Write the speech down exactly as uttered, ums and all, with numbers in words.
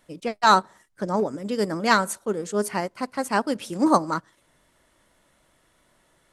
这样可能我们这个能量或者说才它它才会平衡嘛。